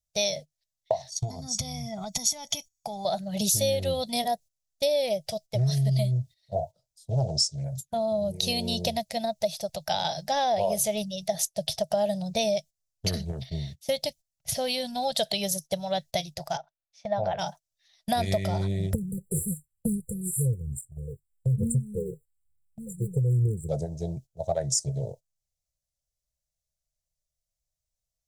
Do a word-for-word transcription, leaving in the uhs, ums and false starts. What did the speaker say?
て、なので、私は結構、あの、リセールを狙って取ってますね。あ、そうなんですね。そう、急に行けなくなった人とかが譲りに出す時とかあるので、そういうと、そういうのをちょっと譲ってもらったりとかしながら、なんとか。そうなんですね。なんかちょっと、僕のイメージが全然わからないんですけど、